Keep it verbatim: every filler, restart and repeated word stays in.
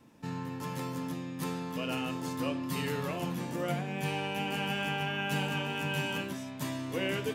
but I'm stuck here on the grass where the